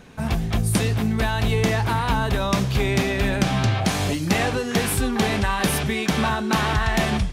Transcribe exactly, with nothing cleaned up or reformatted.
Sitting round, yeah, I don't care. They never listen when I speak my mind.